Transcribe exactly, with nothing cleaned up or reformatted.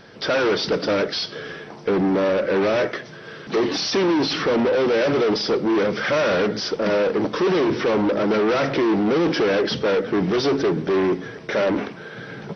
terrorist attacks in uh, Iraq. It seems from all the evidence that we have heard, uh, including from an Iraqi military expert who visited the camp,